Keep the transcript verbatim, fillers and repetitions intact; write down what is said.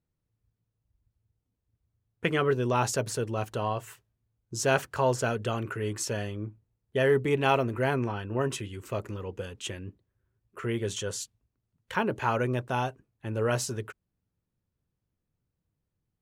Picking up where the last episode left off, Zeph calls out Don Krieg saying, "Yeah, you're beating out on the Grand Line, weren't you, you fucking little bitch?" And Krieg is just kind of pouting at that, and the rest of the